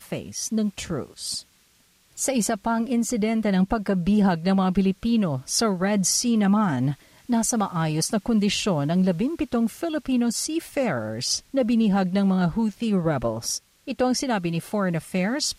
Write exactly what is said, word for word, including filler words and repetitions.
face ng truce. Sa isa pang insidente ng pagkabihag ng mga Pilipino sa Red Sea naman, nasa maayos na kondisyon ang labimpitong Filipino seafarers na binihag ng mga Houthi rebels. Ito ang sinabi ni Foreign Affairs